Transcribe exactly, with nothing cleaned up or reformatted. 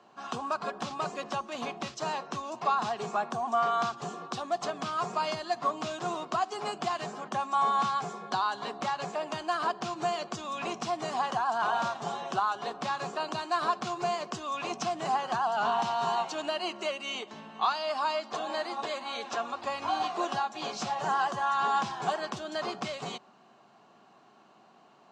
ठुमक ठुमक जब हिट छे तू पहाड़ी बाटोमा छम छमा पायल घुंघरू बजन त्यार टूटमा लाल त्यार कंगन हाथ में चूड़ी छनहरा लाल त्यार कंगन हाथ में चूड़ी छनहरा चुनरी तेरी आए हाय चुनरी तेरी चमकनी गुलाबी शरारा अरे चुनरी तेरी